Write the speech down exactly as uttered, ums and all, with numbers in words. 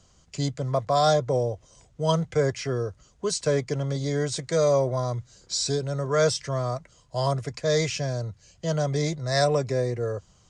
keeping my Bible. One picture was taken of me years ago. I'm sitting in a restaurant on vacation and I'm eating alligator.